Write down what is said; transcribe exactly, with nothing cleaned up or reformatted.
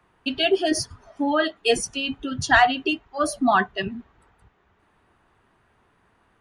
He donated his whole estate to charity post mortem.